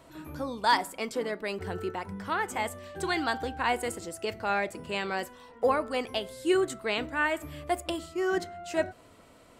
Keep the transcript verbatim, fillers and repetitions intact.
Plus, enter their Bring Comfy Back contest to win monthly prizes such as gift cards and cameras, or win a huge grand prize that's a huge trip